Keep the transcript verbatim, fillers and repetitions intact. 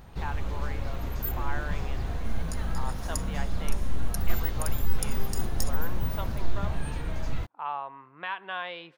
category of inspiring and uh, somebody I think everybody can learn something from. Um, Matt and I